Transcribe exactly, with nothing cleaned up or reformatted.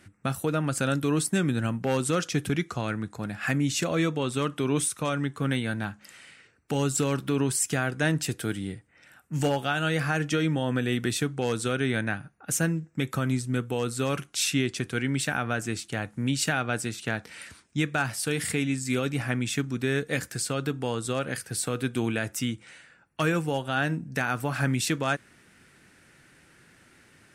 من خودم مثلا درست نمیدونم بازار چطوری کار میکنه، همیشه آیا بازار درست کار میکنه یا نه، بازار درست کردن چطوریه، واقعا آیا هر جایی معامله‌ای بشه بازاره یا نه، اصلا مکانیزم بازار چیه، چطوری میشه عوضش کرد، میشه عوضش کرد. یه بحثای خیلی زیادی همیشه بوده، اقتصاد بازار، اقتصاد دولتی. آیا واقعا دعوا همیشه باید